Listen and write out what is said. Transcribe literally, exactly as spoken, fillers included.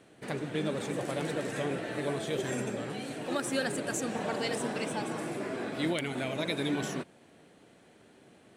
Están cumpliendo con ciertos parámetros que son reconocidos en el mundo, ¿no? ¿Cómo ha sido la aceptación por parte de las empresas? Y bueno, la verdad que tenemos